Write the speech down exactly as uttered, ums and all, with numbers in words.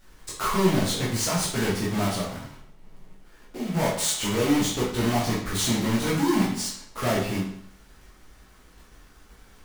Coolness exasperated Mazarin. "What strange diplomatic proceedings are these?" cried he.